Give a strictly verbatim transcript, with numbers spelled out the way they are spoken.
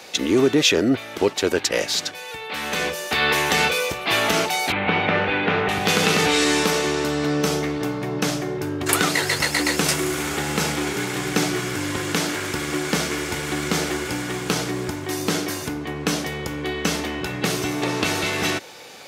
New edition put to the test.